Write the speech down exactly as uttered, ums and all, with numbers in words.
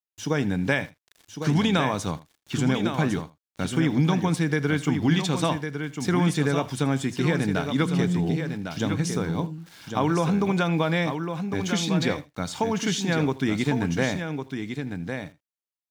수가 있는데 수가 그분이 있는데, 나와서 기존의 오팔육 그러니까 소위 운동권 세대들을 좀 물리쳐서 새로운 세대가 부상할 수 있게 해야 된다. 이렇게도 주장을 했어요. 아울러 한동훈 장관의 출신 지역, 그러니까 서울 출신이라는 것도 얘기를 했는데